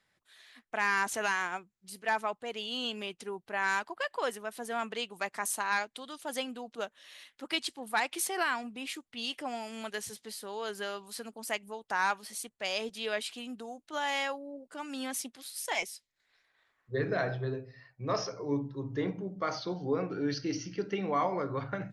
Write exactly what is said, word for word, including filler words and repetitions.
Pra, sei lá, desbravar o perímetro, pra qualquer coisa, vai fazer um abrigo, vai caçar, tudo fazer em dupla. Porque, tipo, vai que, sei lá, um bicho pica uma uma dessas pessoas, ou você não consegue voltar, você se perde. Eu acho que em dupla é o caminho, assim, pro sucesso. Verdade, verdade. Nossa, o, o tempo passou voando. Eu esqueci que eu tenho aula agora.